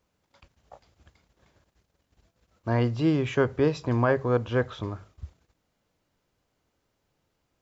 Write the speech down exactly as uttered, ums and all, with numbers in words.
найди еще песни майкла джексона